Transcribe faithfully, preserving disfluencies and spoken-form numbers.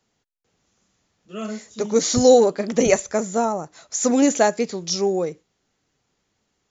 такое слово когда я сказала в смысле ответил джой